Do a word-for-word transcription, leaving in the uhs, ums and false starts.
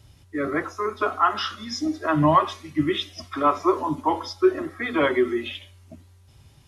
Er wechselte anschließend erneut die Gewichtsklasse und boxte im Federgewicht.